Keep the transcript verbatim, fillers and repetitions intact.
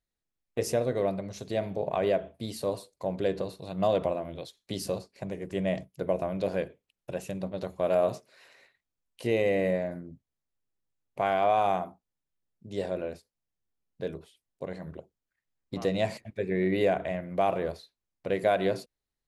Es cierto que durante mucho tiempo había pisos completos, o sea, no departamentos, pisos, gente que tiene departamentos de trescientos metros cuadrados, que pagaba diez dólares de luz, por ejemplo. Y Ah, tenía gente que vivía en barrios precarios